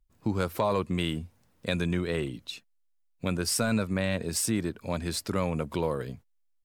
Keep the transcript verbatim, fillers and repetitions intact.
who have followed me in the new age, when the Son of Man is seated on his throne of glory.